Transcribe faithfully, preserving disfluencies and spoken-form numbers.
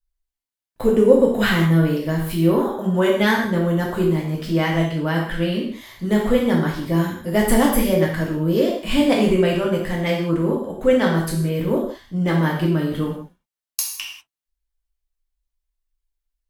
Kũndũ gũkũ kũhana wega biũ, mwena na mwena kwĩna nyeki ya rangi wa green na kwĩna mahiga. Gatagatĩ hena karũĩ, hena irĩma ironekana igũrũ, kwĩna matu merũ na mangĩ mairũ.